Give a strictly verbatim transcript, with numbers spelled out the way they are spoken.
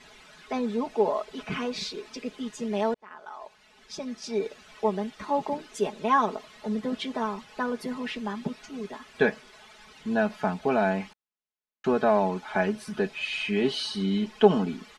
但如果一开始这个地基没有打牢，甚至我们偷工减料了，我们都知道到了最后是瞒不住的。对，那反过来说到孩子的学习动力，